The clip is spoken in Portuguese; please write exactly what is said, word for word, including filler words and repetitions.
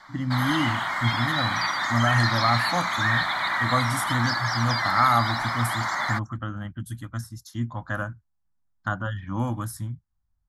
imprimir, imprimir não, mandar revelar a foto, né? Eu gosto de escrever com o meu tava, o que que eu assisti, como eu fui, por exemplo, isso aqui que eu assisti, qual que era cada jogo, assim.